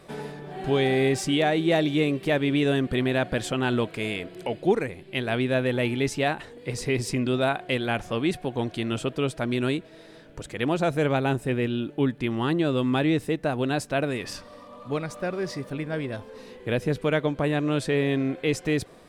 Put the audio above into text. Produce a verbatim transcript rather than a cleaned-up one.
Pues si hay alguien que ha vivido en primera persona lo que ocurre en la vida de la Iglesia, ese es sin duda el arzobispo, con quien nosotros también hoy pues queremos hacer balance del último año. Don Mario Ezeta, buenas tardes. Buenas tardes y feliz Navidad. Gracias por acompañarnos en este